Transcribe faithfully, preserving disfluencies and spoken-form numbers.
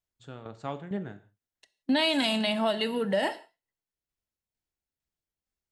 अच्छा, south Indian है? नहीं नहीं नहीं, हॉलीवुड है।